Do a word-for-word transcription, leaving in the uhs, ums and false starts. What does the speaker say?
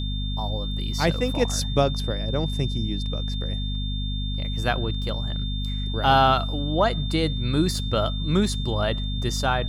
all of these so I think far. It's bug spray. I don't think he used bug spray. Yeah, because that would kill him. Right. Uh, what did Moose, bu- Moose Blood decide